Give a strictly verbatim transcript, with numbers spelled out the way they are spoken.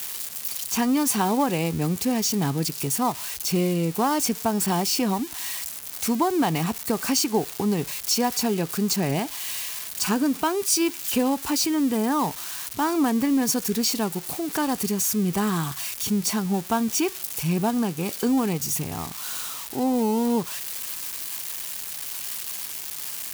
작년 사월에 명퇴하신 아버지께서 제과 제빵사 시험 두 번 만에 합격하시고 오늘 지하철역 근처에 작은 빵집 개업하시는데요. 빵 만들면서 들으시라고 콩 깔아드렸습니다. 김창호 빵집 대박나게 응원해주세요. 오,